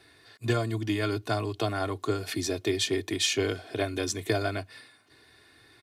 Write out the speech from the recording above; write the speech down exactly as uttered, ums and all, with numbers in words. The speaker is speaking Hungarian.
de a nyugdíj előtt álló tanárok fizetését is rendezni kellene.